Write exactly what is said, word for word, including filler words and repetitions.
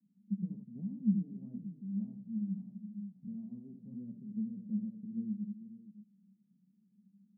So why are you awake right now? Now, I will point out that Vanessa has to leave